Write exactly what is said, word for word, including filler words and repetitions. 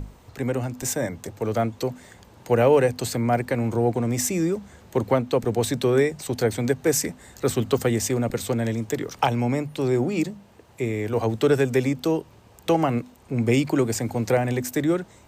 primeros antecedentes. Por lo tanto, por ahora esto se enmarca en un robo con homicidio, por cuanto a propósito de sustracción de especies resultó fallecida una persona en el interior. Al momento de huir, eh, los autores del delito toman un vehículo que se encontraba en el exterior